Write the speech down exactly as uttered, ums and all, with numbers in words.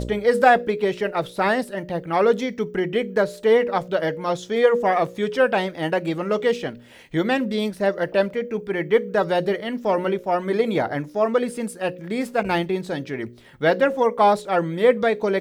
is the application of science and technology to predict the state of the atmosphere for a future time and a given location. Human beings have attempted to predict the weather informally for millennia and formally since at least the nineteenth century. Weather forecasts are made by collecting